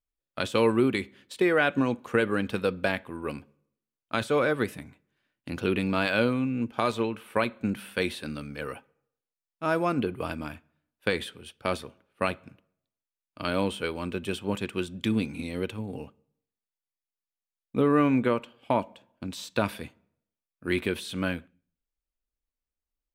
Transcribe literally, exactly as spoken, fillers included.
I saw Rudy steer Admiral Cribber into the back room. I saw everything, including my own puzzled, frightened face in the mirror. I wondered why my face was puzzled, frightened. I also wondered just what it was doing here at all. The room got hot and stuffy, reek of smoke.